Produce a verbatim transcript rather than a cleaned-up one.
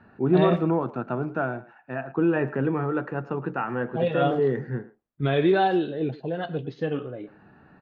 ودي برضه آه. نقطة. طب أنت آآ كل اللي هيتكلموا هيقول لك هات سابقة أعمال، كنت بتعمل أيوه. إيه؟ ما هي دي بقى ال اللي خلّاني أقبل بالسعر القليل.